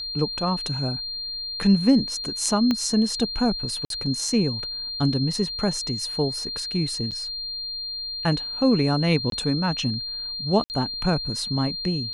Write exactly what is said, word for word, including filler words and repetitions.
looked after her, convinced that some sinister purpose was concealed under Missus Presty's false excuses, and wholly unable to imagine what that purpose might be.